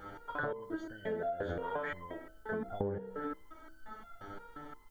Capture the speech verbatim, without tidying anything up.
understand that as an optional component.